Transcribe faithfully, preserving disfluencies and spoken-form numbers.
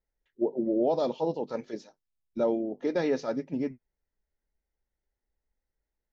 و- ووضع الخطط وتنفيذها. لو كده هي ساعدتني جدا